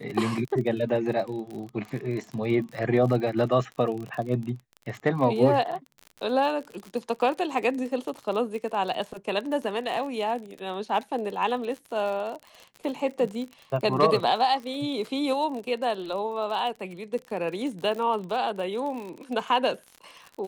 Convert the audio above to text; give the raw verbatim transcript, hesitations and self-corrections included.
الإنجليزي جلاد أزرق والف... اسمه إيه الرياضة جلاد أصفر والحاجات دي ستيل موجودة. يا لا انا كنت افتكرت الحاجات دي خلصت خلاص، دي كانت على اساس الكلام ده زمان قوي يعني. انا مش عارفه ان العالم لسه في الحته دي. ده كانت تراث. بتبقى بقى في في يوم كده اللي هو بقى تجديد الكراريس ده، نقعد بقى ده يوم ده حدث،